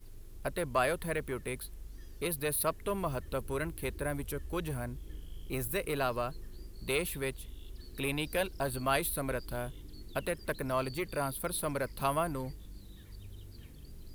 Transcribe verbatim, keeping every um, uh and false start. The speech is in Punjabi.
ਅਤੇ ਬਾਇਓਥੈਰੇਪਿਊਟਿਕਸ ਇਸ ਦੇ ਸਭ ਤੋਂ ਮਹੱਤਵਪੂਰਨ ਖੇਤਰਾਂ ਵਿੱਚੋਂ ਕੁਝ ਹਨ। ਇਸ ਦੇ ਇਲਾਵਾ ਦੇਸ਼ ਵਿੱਚ ਕਲੀਨਿਕਲ ਅਜ਼ਮਾਇਸ਼ ਸਮਰੱਥਾ ਅਤੇ ਤਕਨਾਲੋਜੀ ਟਰਾਂਸਫਰ ਸਮਰੱਥਾਵਾਂ ਨੂੰ